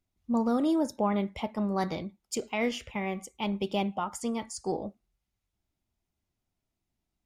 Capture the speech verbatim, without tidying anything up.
Maloney was born in Peckham, London, to Irish parents and began boxing at school.